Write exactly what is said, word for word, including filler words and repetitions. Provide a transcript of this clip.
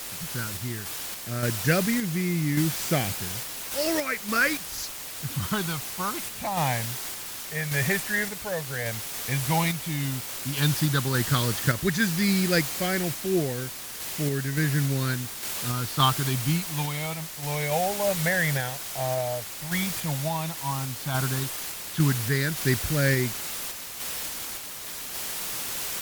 It's out here. Uh, W V U soccer. All right, mates. For the first time in the history of the program, is going to the N C double A College Cup, which is the like Final Four for Division One uh, soccer. They beat Loyola, Loyola Marymount uh, three to one on Saturday to advance. They play